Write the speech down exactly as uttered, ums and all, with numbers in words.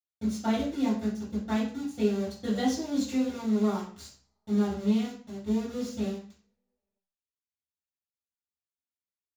In spite of the efforts of the frightened sailors, the vessel was driven on the rocks, and not a man on board was saved.